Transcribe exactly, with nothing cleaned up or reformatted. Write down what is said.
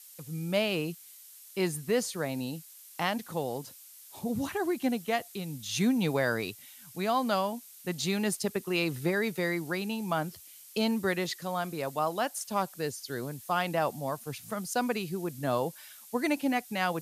If May is this rainy and cold, what are we going to get in January? We all know that June is typically a very, very rainy month in British Columbia. Well, let's talk this through and find out more for, from somebody who would know. We're going to connect now with